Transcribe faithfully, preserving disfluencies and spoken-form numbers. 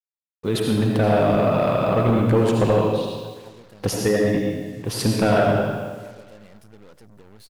واسم ان انت راجل متجوز خلاص. بس يعني بس انت